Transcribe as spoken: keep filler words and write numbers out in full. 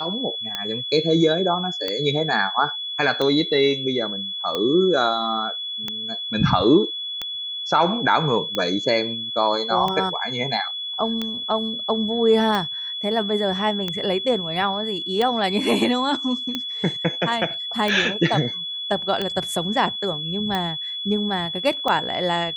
sống một ngày trong cái thế giới đó nó sẽ như thế nào á. Hay là tôi với Tiên bây giờ mình thử uh, mình thử sống đảo ngược vậy xem coi nó Wow. kết quả như thế nào. Ông ông ông vui ha. Thế là bây giờ hai mình sẽ lấy tiền của nhau cái gì? Ý ông là như thế đúng không? Hai hai đứa tập tập gọi là tập sống giả tưởng, nhưng mà nhưng mà cái kết quả lại là